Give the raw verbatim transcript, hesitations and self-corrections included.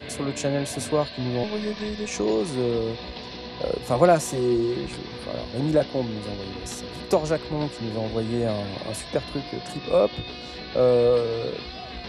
sur le channel ce soir qui nous ont envoyé des, des choses. Enfin euh, euh, voilà, c'est voilà, Rémi Lacombe nous a envoyé ça. Victor Jacquemont qui nous a envoyé un, un super truc trip hop. Euh,